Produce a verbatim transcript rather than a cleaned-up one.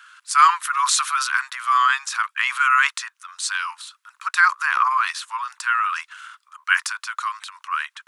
Some philosophers and divines have everated themselves and put out their eyes voluntarily, the better to contemplate.